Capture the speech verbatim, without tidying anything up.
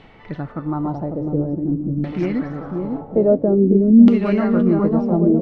que es la forma más agresiva de sentir piel, pero también, bueno, pues me interesa mucho